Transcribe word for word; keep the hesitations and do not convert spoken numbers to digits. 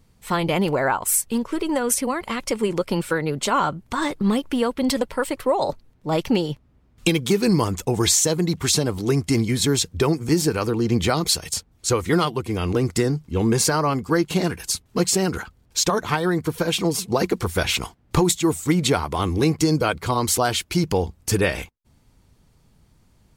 find anywhere else, including those who aren't actively looking for a new job, but might be open to the perfect role, like me. In a given month, over seventy percent of LinkedIn users don't visit other leading job sites. So if you're not looking on LinkedIn, you'll miss out on great candidates, like Sandra. Start hiring professionals like a professional. Post your free job on linkedin dot com slash people today.